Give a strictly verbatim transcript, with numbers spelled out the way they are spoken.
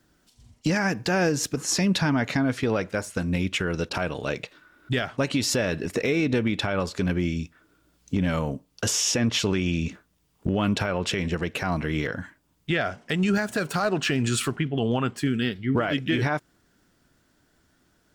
Yeah, it does. But at the same time, I kind of feel like that's the nature of the title. Like, yeah, like you said, if the A E W title is going to be, you know, essentially one title change every calendar year. Yeah. And you have to have title changes for people to want to tune in. You right. really do. You have